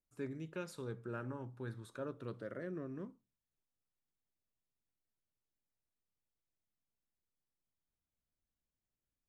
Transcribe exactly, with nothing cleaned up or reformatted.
técnicas o de plano, pues buscar otro terreno, ¿no?